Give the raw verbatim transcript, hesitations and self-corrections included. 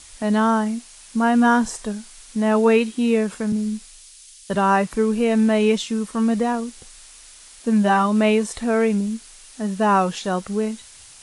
And I, my master, now wait here for me, that I through him may issue from a doubt. Then thou mayst hurry me, as thou shalt wish.